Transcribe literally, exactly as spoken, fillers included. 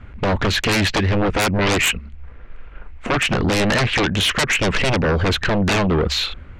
Malchus gazed at him with admiration. Fortunately, an accurate description of Hannibal has come down to us.